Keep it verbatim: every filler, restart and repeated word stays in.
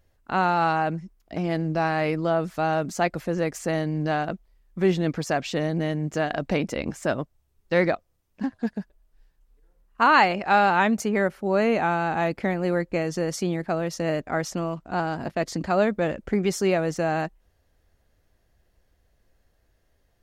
uh, and I love uh, psychophysics and uh, vision and perception and uh, painting. So there you go. Hi, uh, I'm Tahira Foy. Uh, I currently work as a senior colorist at Arsenal uh, Effects and Color, but previously I was a